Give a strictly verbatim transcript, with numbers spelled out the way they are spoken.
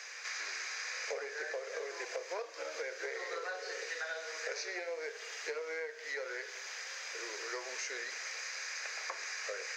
Ahorita, ahorita para contra me pega. Así yo no veo, yo no veo aquí, yo le, lo, lo uso y...